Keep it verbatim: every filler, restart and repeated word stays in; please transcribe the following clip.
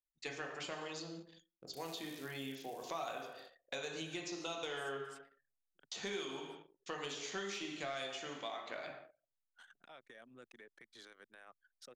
different for some reason. That's one, two, three, four, five. And then he gets another two from his true Shikai and true Bankai. Okay, I'm looking at pictures of it now. So